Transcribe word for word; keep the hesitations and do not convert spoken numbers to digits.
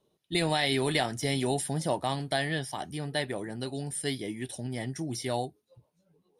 另外有两间由冯小刚担任法定代表人的公司也于同年注销。